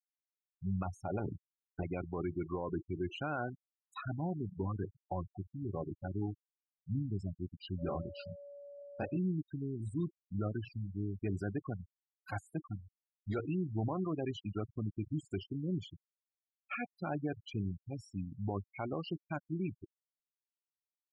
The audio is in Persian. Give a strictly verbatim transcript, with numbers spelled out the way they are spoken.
مثلا اگر وارد رابطه بشن تمام بار عاطفی رابطه رو میندازن به دوش یارشون و این میتونه زود یارشون رو دلزده کنه، خسته کنه یا این گمان رو درش ایجاد کنه که دوست داشته نمیشه. حتی اگر چنین کسی با تلاش تقلید